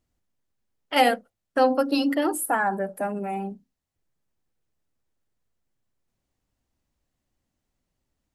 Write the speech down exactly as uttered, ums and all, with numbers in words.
É, eu tô um pouquinho cansada também.